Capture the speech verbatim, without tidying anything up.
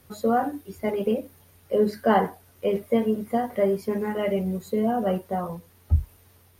Auzoan, izan ere, euskal eltzegintza tradizionalaren museoa baitago.